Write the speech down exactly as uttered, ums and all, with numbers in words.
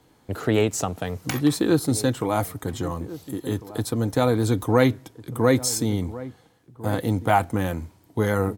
and create something. But you see this in Central Africa, John. It, it, it's a mentality. There's a great, great scene uh, in Batman where